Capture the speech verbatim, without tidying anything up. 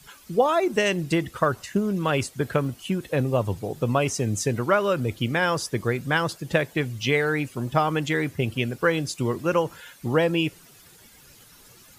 Why then did cartoon mice become cute and lovable? The mice in Cinderella, Mickey Mouse, The Great Mouse Detective, Jerry from Tom and Jerry, Pinky and the Brain, Stuart Little, Remy